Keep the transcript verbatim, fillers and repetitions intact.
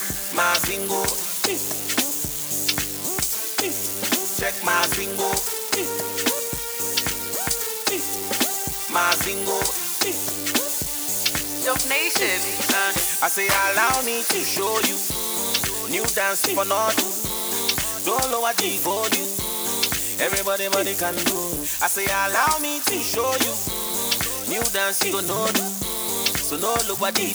my bingo. Check my bingo. My bingo. Dope Nation. Uh, I say allow me to show you new dance for not. Don't lower the volume. Everybody, body can do. I say allow me to show you new dance you don't know. So no look what the